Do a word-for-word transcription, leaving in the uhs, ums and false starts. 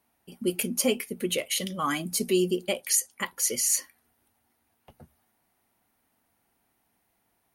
we can take the projection line to be the x-axis.